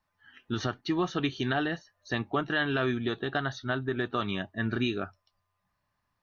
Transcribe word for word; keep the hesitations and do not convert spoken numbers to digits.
Los archivos originales se encuentran en la Biblioteca Nacional de Letonia, en Riga.